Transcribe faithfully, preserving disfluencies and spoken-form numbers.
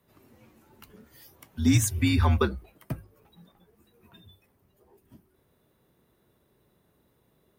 Please be humble.